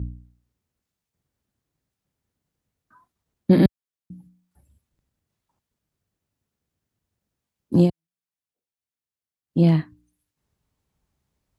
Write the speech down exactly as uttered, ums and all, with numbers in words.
Mhm. Iya. Iya.